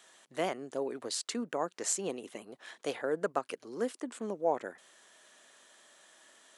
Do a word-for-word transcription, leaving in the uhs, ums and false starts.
Then, though it was too dark to see anything, they heard the bucket lifted from the water.